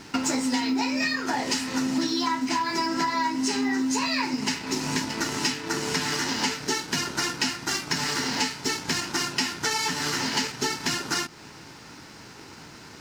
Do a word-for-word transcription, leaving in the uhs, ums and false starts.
Just learn the numbers. We are gonna learn to ten.